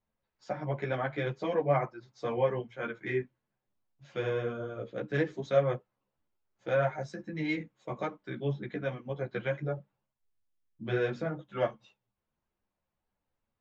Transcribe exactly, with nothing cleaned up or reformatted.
صاحبك اللي معاك تصوروا بعض، تتصوروا مش عارف ايه، ف... فتلفوا سوا. فحسيت اني ايه، فقدت جزء كده من متعة الرحلة، ب- بس انا كنت لوحدي.